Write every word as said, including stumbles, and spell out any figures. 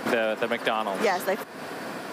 The, the McDonald's. Yes. I